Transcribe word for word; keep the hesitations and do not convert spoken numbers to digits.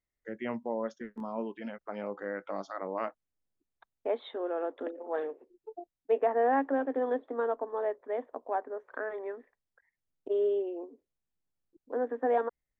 ¿Qué tiempo estimado tú tienes planeado que te vas a graduar? Qué chulo lo tuyo. Bueno, mi carrera creo que tiene un estimado como de tres o cuatro años. Y bueno, eso sería más